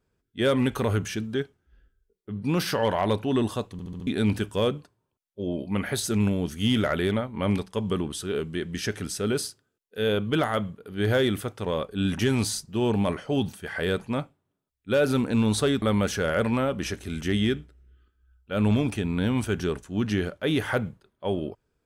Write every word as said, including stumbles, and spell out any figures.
يا بنكره بشدة، بنشعر على طول الخط بانتقاد ومنحس انه ثقيل علينا، ما بنتقبله بشكل سلس. بلعب بهاي الفترة الجنس دور ملحوظ في حياتنا، لازم انه نسيطر على مشاعرنا بشكل جيد، لانه ممكن ننفجر في وجه اي حد او